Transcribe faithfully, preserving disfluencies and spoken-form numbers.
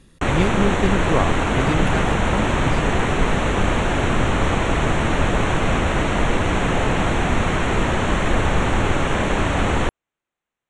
Newton would have been abrupt and in Catholic conscience.